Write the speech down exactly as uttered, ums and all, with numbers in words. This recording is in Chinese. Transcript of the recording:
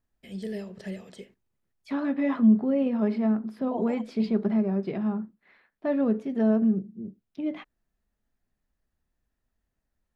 便宜嘞？我不太了解。巧克力配饰很贵，好像，所以我也其实也不太了解哈。但是我记得，嗯，嗯因为它